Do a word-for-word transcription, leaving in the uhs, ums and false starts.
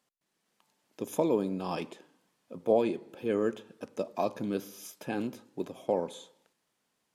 The following night, a boy appeared at the alchemist's tent with a horse.